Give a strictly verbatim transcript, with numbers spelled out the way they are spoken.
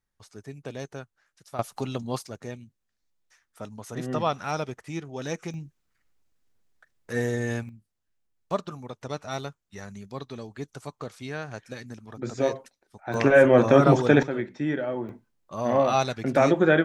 وصلتين ثلاثة، تدفع في كل مواصلة كام. فالمصاريف امم. طبعا أعلى بكتير، ولكن آم، برضو المرتبات أعلى. يعني برضو لو جيت تفكر فيها هتلاقي إن المرتبات بالظبط. في القا- هتلاقي في المرتبات القاهرة وال... مختلفة بكتير قوي. اه اه، أعلى انت بكتير. عندكم تقريبا